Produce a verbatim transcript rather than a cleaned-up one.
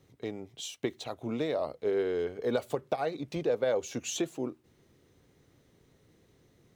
en spektakulær, øh, eller for dig i dit erhverv succesfuld